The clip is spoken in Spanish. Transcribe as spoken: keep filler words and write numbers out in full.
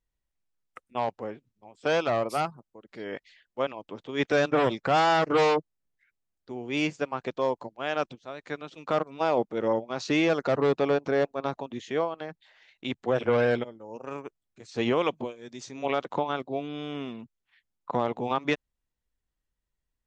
No, pues no sé, la verdad, porque, bueno, tú estuviste dentro del carro, tú viste más que todo cómo era, tú sabes que no es un carro nuevo, pero aún así el carro yo te lo entregué en buenas condiciones y pues lo del olor, qué sé yo, lo puedes disimular con algún, con algún ambiente